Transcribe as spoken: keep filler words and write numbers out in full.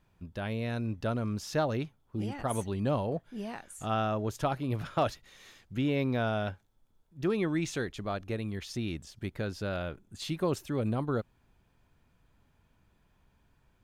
Diane Dunham-Selley, who yes. you probably know, yes, uh, was talking about being uh, doing your research about getting your seeds, because uh, she goes through a number of